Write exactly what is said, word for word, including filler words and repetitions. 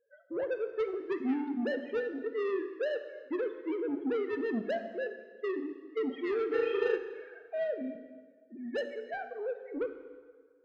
One of the things that you mentioned is that your students made an investment in, into your initiative. Um, venture capitalists look